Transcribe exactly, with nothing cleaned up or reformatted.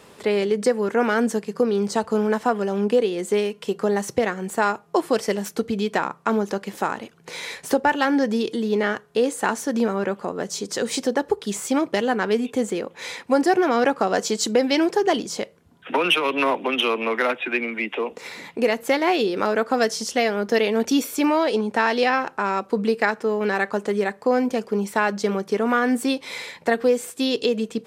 Leggevo un romanzo che comincia con una favola ungherese che con la speranza, o forse la stupidità, ha molto a che fare. Sto parlando di Lina e Sasso di Mauro Kovačić, uscito da pochissimo per La nave di Teseo. Buongiorno Mauro Kovačić, benvenuto ad Alice. Buongiorno, buongiorno, grazie dell'invito. Grazie a lei. Mauro Kovačić, lei è un autore notissimo in Italia, ha pubblicato una raccolta di racconti, alcuni saggi e molti romanzi, tra questi editi